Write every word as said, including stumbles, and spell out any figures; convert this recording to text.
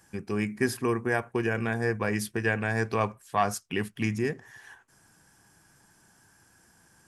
तो इक्कीस फ्लोर पे आपको जाना है, बाईस पे जाना है, तो आप फास्ट लिफ्ट लीजिए।